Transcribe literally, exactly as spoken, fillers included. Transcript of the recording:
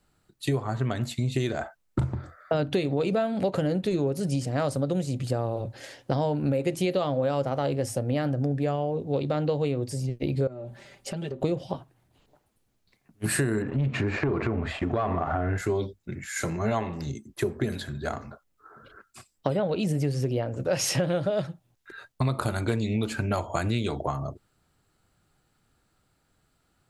计划还是蛮清晰的。呃，对，我一般我可能对我自己想要什么东西比较，然后每个阶段我要达到一个什么样的目标，我一般都会有自己的一个相对的规划。你是一直是有这种习惯吗？还是说什么让你就变成这样的？好像我一直就是这个样子的。那么可能跟您的成长环境有关了。